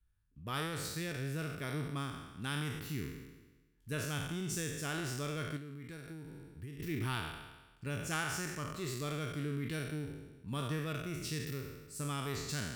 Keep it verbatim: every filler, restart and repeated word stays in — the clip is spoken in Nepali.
बायोस्फियर रिजर्भका रूपमा नामित थियो, जसमा तीन सय चालीस वर्ग किलोमिटरको भित्री भाग र चार सय पच्चीस वर्ग किलोमिटरको मध्यवर्ती क्षेत्र समावेश छन्।